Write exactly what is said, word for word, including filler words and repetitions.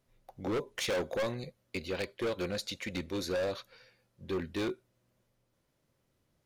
Guo Xiaoguang est directeur de l'Institut des beaux-arts de l' de